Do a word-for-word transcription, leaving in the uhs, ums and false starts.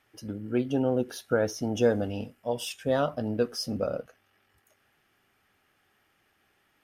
to the Regional Express in Germany, Austria and Luxembourg.